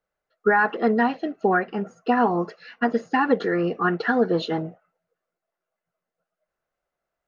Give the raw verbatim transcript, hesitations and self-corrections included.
grabbed a knife and fork and scowled at the savagery on television.